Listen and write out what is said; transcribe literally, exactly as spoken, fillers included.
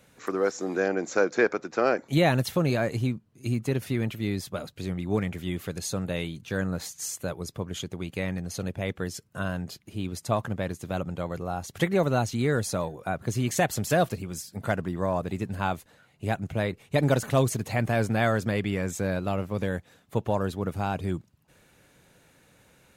for the rest of them down in South Tip at the time. Yeah, and it's funny, I, he he did a few interviews, well, presumably one interview for the Sunday Journalists that was published at the weekend in the Sunday papers, and he was talking about his development over the last, particularly over the last year or so, uh, because he accepts himself that he was incredibly raw, that he didn't have, he hadn't played, he hadn't got as close to the ten thousand hours maybe as a lot of other footballers would have had who